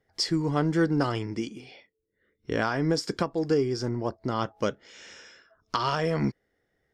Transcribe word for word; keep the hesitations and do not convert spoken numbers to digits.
two hundred ninety. Yeah, I missed a couple days and whatnot, but I am